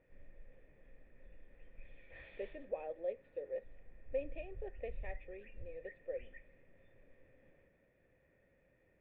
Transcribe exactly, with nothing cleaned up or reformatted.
Fish and Wildlife Service maintains a fish hatchery near the springs.